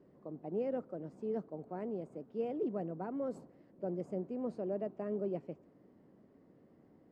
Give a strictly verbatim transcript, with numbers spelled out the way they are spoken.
Compañeros, conocidos con Juan y Ezequiel, y bueno, vamos donde sentimos olor a tango y a festejo.